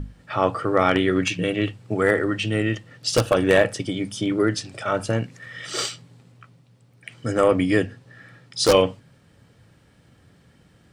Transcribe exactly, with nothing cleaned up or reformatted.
how karate originated, where it originated, stuff like that to get you keywords and content, and that would be good. So